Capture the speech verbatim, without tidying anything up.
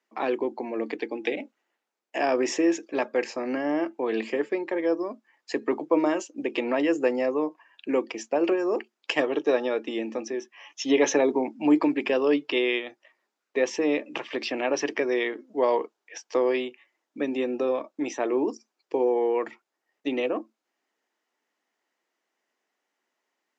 algo como lo que te conté, a veces la persona o el jefe encargado se preocupa más de que no hayas dañado lo que está alrededor que haberte dañado a ti. Entonces, si llega a ser algo muy complicado y que te hace reflexionar acerca de, wow, estoy vendiendo mi salud por dinero.